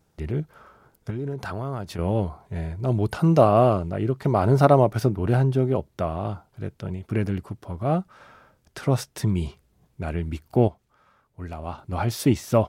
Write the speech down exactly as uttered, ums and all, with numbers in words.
여기는 당황하죠. 예, 나 못한다. 나 이렇게 많은 사람 앞에서 노래한 적이 없다. 그랬더니 브래들리 쿠퍼가 Trust me. 나를 믿고 올라와. 너 할 수 있어.